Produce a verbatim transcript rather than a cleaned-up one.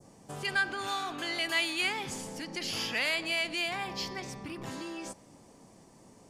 Все надломлено есть утешение, вечность приблизь.